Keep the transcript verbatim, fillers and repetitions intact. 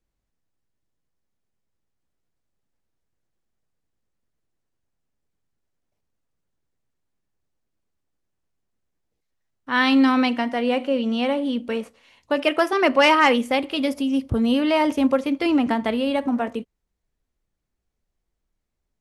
Ay, no, me encantaría que vinieras y pues cualquier cosa me puedes avisar que yo estoy disponible al cien por ciento y me encantaría ir a compartir.